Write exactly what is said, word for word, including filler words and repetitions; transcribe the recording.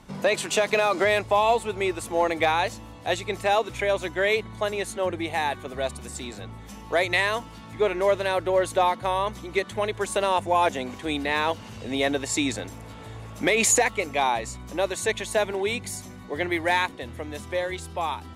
Thanks for checking out Grand Falls with me this morning, guys. As you can tell, the trails are great, plenty of snow to be had for the rest of the season. Right now, if you go to northern outdoors dot com, you can get twenty percent off lodging between now and the end of the season. May second, guys, another six or seven weeks, we're going to be rafting from this very spot.